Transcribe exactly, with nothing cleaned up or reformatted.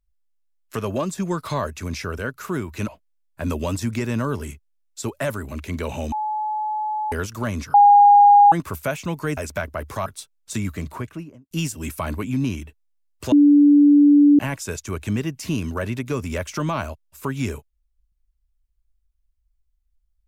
For the ones who work hard to ensure their crew can, and the ones who get in early so everyone can go home, there's Grainger. Bring professional grade eyes backed by products so you can quickly and easily find what you need. Plus, access to a committed team ready to go the extra mile for you.